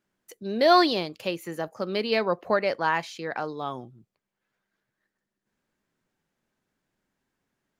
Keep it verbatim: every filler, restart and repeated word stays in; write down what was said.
million cases of chlamydia reported last year alone.